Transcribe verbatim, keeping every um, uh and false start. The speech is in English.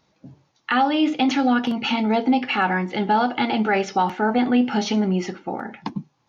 Ali's interlocking panrhythmic patterns envelop and embrace while fervently pushing the music forward.